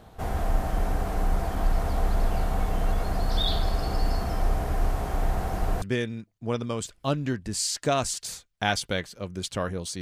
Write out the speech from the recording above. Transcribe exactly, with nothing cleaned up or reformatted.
It's been one of the most under-discussed aspects of this Tar Heel season.